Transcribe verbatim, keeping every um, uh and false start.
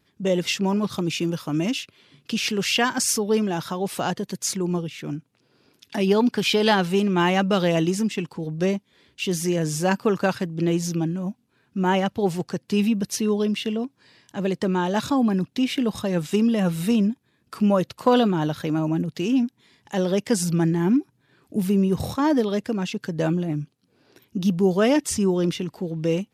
ב-אלף שמונה מאות חמישים וחמש, כשלושה עשורים לאחר הופעת התצלום הראשון. היום קשה להבין מה היה בריאליזם של קורבה, שזעזע כל כך את בני זמנו, מה היה פרובוקטיבי בציורים שלו, אבל את המהלך האומנותי שלו חייבים להבין, כמו את כל המהלכים האומנותיים, על רקע זמנם, ובמיוחד על רקע מה שקדם להם. גיבורי הציורים של קורבה